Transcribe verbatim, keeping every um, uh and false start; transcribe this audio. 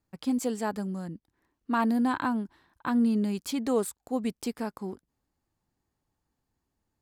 cancel जादोंमोन, मानोना आं आंनि नैथि द'ज क'विड टिकाखौ